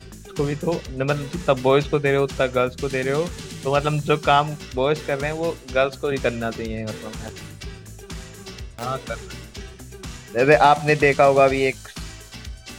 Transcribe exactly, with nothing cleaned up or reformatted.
उसको भी तो मतलब जितना बॉयज को दे रहे हो उतना गर्ल्स को दे रहे हो, तो मतलब जो काम बॉयज कर रहे हैं वो गर्ल्स को ही करना चाहिए मतलब। हाँ कर, जैसे आपने देखा होगा अभी एक